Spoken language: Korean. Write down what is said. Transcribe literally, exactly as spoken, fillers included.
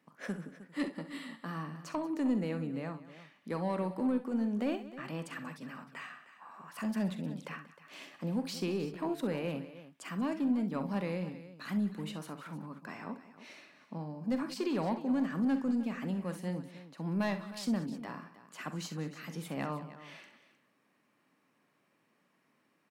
아, 처음 듣는 내용인데요. 영어로 꿈을 꾸는데 아래 자막이 나온다. 어, 상상 중입니다. 아니, 혹시 평소에 자막 있는 영화를 많이 보셔서 그런 걸까요? 어, 근데 확실히 영화 꿈은 아무나 꾸는 게 아닌 것은 정말 확신합니다. 자부심을 가지세요.